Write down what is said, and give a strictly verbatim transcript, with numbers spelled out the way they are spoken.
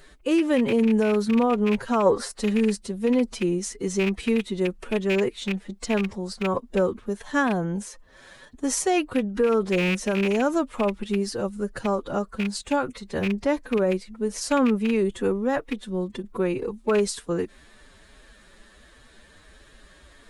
Even in those modern cults to whose divinities is imputed a predilection for temples not built with hands, the sacred buildings and the other properties of the cult are constructed and decorated with some view to a reputable degree of wasteful